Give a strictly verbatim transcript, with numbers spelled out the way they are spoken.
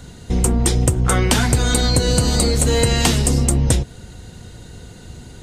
I'm not gonna lose this.